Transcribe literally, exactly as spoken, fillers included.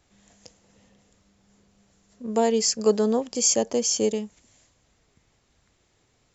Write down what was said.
борис годунов десятая серия